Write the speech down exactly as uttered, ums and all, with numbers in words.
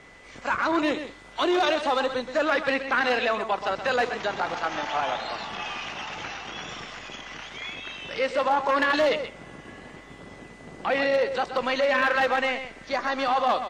र आउने अनिवार्य छ भने पनि त्यसलाई पनि तानेर ल्याउनु पर्छ र त्यसलाई पनि जनताको सामने खडा गर्नुपर्छ। यसो भएको हुनाले अहिले जस्तो मैले यहाँहरूलाई भने कि हामी अब